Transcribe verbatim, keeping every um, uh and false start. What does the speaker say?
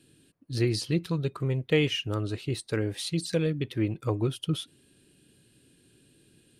There is little documentation on the history of Sicily between Augustus